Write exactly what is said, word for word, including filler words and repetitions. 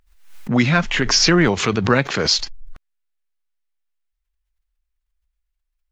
We have Trix cereal for the breakfast.